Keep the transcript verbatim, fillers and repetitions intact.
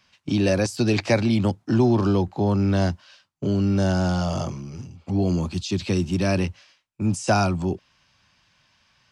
il resto del Carlino, l'urlo con un uh, uomo che cerca di tirare in salvo